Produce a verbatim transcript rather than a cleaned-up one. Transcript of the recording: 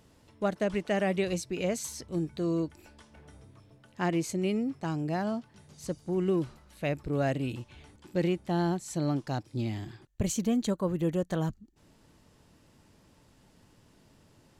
Warta Berita Radio S B S untuk hari Senin tanggal sepuluh Februari. Berita selengkapnya. Presiden Joko Widodo telah